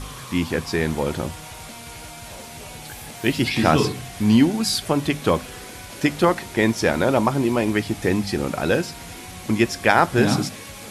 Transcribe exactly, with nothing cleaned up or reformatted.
die ich erzählen wollte. Richtig krass. News von TikTok. TikTok kennst du ja, ne? Da machen die immer irgendwelche Tänzchen und alles. Und jetzt gab es, ja. es